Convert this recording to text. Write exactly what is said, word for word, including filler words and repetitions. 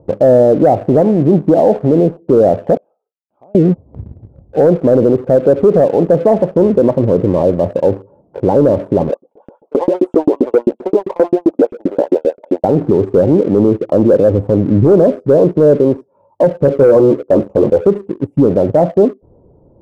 Äh, ja, zusammen sind wir auch, nämlich der Chef und meine Wenigkeit der Peter. Und das war's auch schon. Wir machen heute mal was auf kleiner Flamme. Danklos werden, nämlich an die Adresse von Jonas, der uns neuerdings auf Patreon ganz toll unterstützt. Vielen Dank dafür.